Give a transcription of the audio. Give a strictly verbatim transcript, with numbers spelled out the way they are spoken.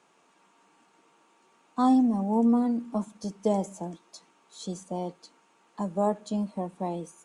"I am a woman of the desert," she said, averting her face.